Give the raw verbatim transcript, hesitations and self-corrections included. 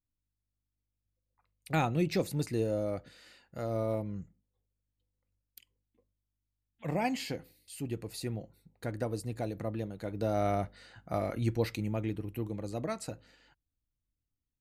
А, ну и что, в смысле, э, э, раньше, судя по всему, когда возникали проблемы, когда э, япошки не могли друг с другом разобраться,